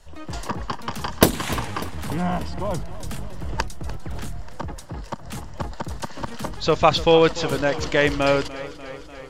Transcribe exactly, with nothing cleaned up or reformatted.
Yes, go. So fast forward to the next game mode.